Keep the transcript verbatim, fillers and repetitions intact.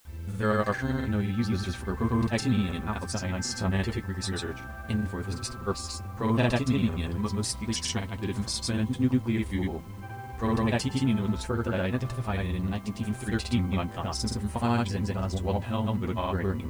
There are currently no uses for protactinium in outside scientific research, and for this purpose, protactinium was mostly extracted from spent nuclear fuel. Protactinium was further identified in nineteen thirteen by Constance von Fajans and Oswald Helmut Auring.